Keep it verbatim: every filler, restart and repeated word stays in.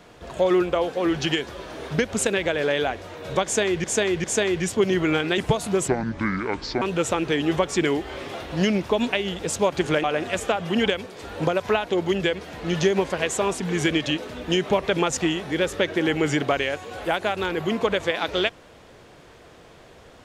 xoolul ndaw xoolul jigéen bépp sénégalais lay laaj vaccin yi vaccin yi disponible na nay poste de santé ak centre de santé yi ñu vacciné wu ñun comme ay sportif lañ lañ stade bu ñu dem mbala plateau bu ñu dem ñu jéem a fexe sensibiliser nit yi ñuy porter masque yi di respecter les mesures barrières yaakaar naa ne bu ñu ko defee ak lépp